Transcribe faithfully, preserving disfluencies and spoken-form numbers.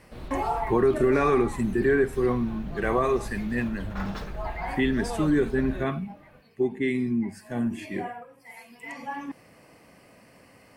Por otro lado, los interiores fueron grabados en Denham Film Studios, Denham, Buckinghamshire.